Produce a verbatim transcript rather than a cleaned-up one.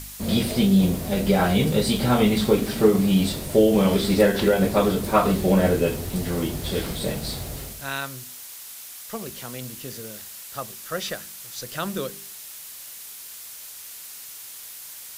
gifting him a game. Has he come in this week through his form and obviously his attitude around the club? Was it partly born out of the injury circumstance? Um, probably come in because of the public pressure. I've succumbed to it.